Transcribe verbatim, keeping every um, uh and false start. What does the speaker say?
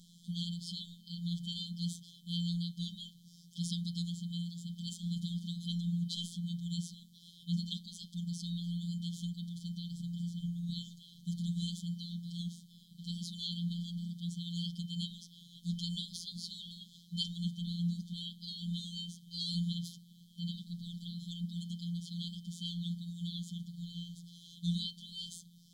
una erupción en mi estudiantes de una pyme, que son pequeñas y medianas empresas y estamos trabajando muchísimo por eso, entre otras cosas porque son más del noventa y cinco por ciento de las empresas en Uruguay distribuidas en todo el país. Entonces es una de las más grandes responsabilidades que tenemos y que no son solo del Ministerio de Industria o del MIDES o del M I F. Tenemos que poder trabajar en políticas nacionales que sean mancomunadas y articuladas. Y lo otro es